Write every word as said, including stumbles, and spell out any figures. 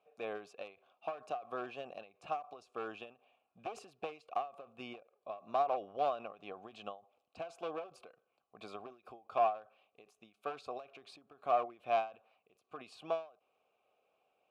There's a hardtop version and a topless version. This is based off of the uh, Model one, or the original Tesla Roadster, which is a really cool car. It's the first electric supercar we've had. It's pretty small.